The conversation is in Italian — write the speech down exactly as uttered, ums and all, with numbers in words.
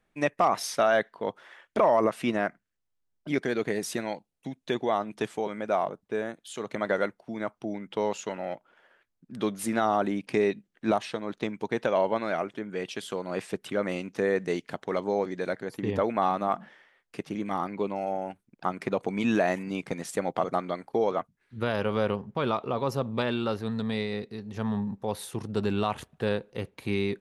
ne passa, ecco, però alla fine io credo che siano tutte quante forme d'arte, solo che magari alcune appunto sono dozzinali che lasciano il tempo che trovano e altre invece sono effettivamente dei capolavori della creatività Sì, umana che ti rimangono anche dopo millenni che ne stiamo parlando ancora. vero, vero. Poi la, la cosa bella, secondo me, eh, diciamo un po' assurda dell'arte è che